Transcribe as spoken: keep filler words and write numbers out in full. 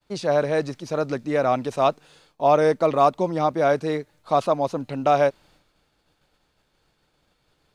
शहर है जिसकी सरहद लगती है ईरान के साथ, और कल रात को हम यहाँ पे आए थे। खासा मौसम ठंडा है।